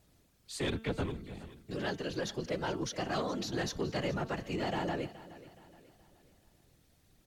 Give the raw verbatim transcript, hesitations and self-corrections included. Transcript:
Ser Catalunya. Nosaltres l'escoltem al Buscar Raons, l'escoltarem a partir d'ara a la vegada.